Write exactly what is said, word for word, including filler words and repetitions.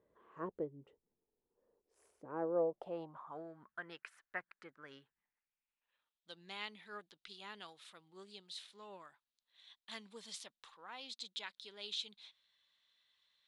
happened. Cyril came home unexpectedly. The man heard the piano from William's floor, and with a surprised ejaculation,